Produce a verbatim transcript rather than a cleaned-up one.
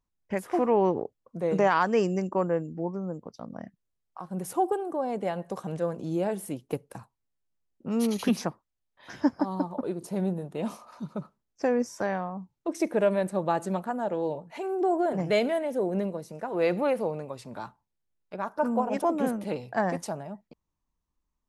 속, 백 퍼센트 내 네. 안에 있는 거는 모르는 거잖아요. 아, 근데 속은 거에 대한 또 감정은 이해할 수 있겠다. 음, 그쵸. 아, 어, 이거 재밌는데요? 재밌어요. 혹시 그러면 저 마지막 하나로 행복은 네. 내면에서 오는 것인가? 외부에서 오는 것인가? 이거 아까 음, 거랑 좀 이거는, 비슷해. 예. 그렇지 않아요?